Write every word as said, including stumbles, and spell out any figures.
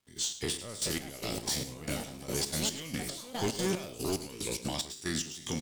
Esta sería la novena ronda de sanciones. Porque era uno de los más extensos y